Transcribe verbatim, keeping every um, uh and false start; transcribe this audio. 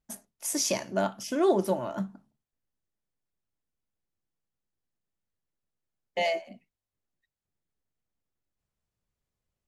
是咸的，是肉粽了。对，